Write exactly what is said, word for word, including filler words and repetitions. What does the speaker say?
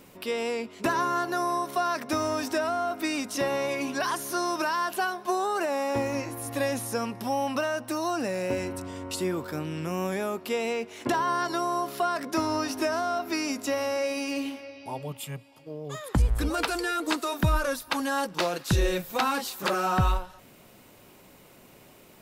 Dar nu fac duș de obicei, la sub braț am pureți, trebuie să-mi pun brătuleți. Știu că nu-i ok, dar nu fac duș de obicei. Mamă, ce pot. Când mă întâlneam cu tovară spunea doar ce faci, fra.